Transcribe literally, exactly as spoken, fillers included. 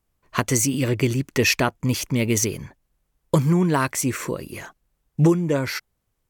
hatte sie ihre geliebte Stadt nicht mehr gesehen. Und nun lag sie vor ihr, wunderschön,